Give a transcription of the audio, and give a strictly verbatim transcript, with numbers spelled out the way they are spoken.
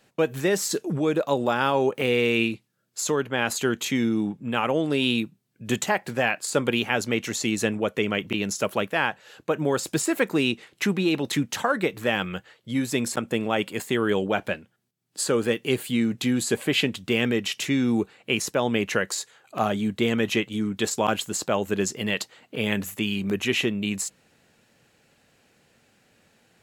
But this would allow a Swordmaster to not only detect that somebody has matrices and what they might be and stuff like that, but more specifically to be able to target them using something like Ethereal Weapon. So that if you do sufficient damage to a spell matrix, uh, you damage it, you dislodge the spell that is in it, and the magician needs